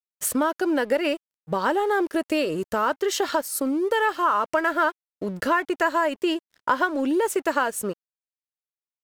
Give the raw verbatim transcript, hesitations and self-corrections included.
अस्माकं नगरे बालानां कृते एतादृशः सुन्दरः आपणः उद्घाटितः इति अहम् उल्लसितः अस्मि।